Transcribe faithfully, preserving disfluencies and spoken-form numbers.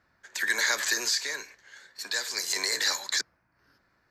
They're going to have thin skin. And definitely you need help.